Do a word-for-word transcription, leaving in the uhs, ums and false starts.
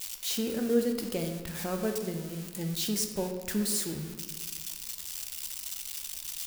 She alluded again to Herbert Linley, and she spoke too soon.